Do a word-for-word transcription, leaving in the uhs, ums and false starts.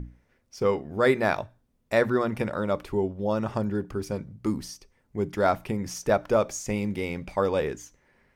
So right now, everyone can earn up to a one hundred percent boost with DraftKings stepped up same game parlays.